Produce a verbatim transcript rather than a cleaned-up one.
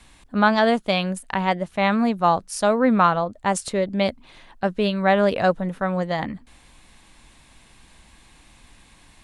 Among other things, I had the family vault so remodeled as to admit of being readily opened from within.